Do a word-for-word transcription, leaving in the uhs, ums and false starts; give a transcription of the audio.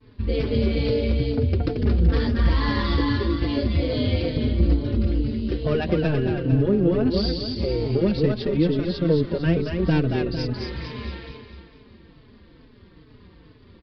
Hola, ¿qué tal? Moi boas, boas e cheiosas outonais tardes.